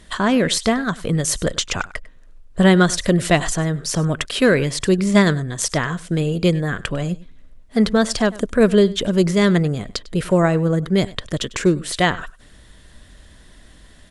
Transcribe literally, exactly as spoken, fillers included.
hire staff in the split chuck, but I must confess I am somewhat curious to examine a staff made in that way, and must have the privilege of examining it before I will admit that a true staff